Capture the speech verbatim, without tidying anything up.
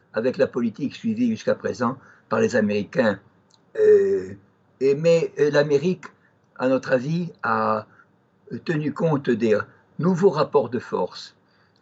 avec la politique suivie jusqu'à présent par les Américains. Euh, et, mais l'Amérique, à notre avis, a tenu compte des nouveaux rapports de force